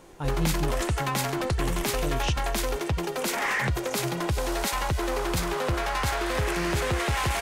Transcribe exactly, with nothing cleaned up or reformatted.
I need not fill